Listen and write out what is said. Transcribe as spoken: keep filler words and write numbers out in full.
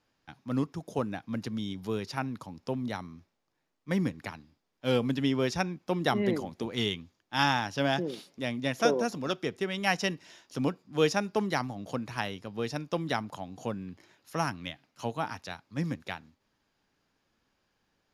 มนุษย์ทุกคนน่ะมันจะมีเวอร์ชั่นของต้มยำไม่เหมือนกันเออมันจะมีเวอร์ชั่นต้มยำเป็นของตัวเองอ่าใช่ไหมอย่างอย่างถ้าถ้าสมมติเราเปรียบเทียบง่ายๆเช่นสมมติเวอร์ชั่นต้มยำของคนไทยกับเวอร์ชั่นต้มยำของคนฝรั่งเนี่ยเขาก็อาจจะไม่เหมือนกัน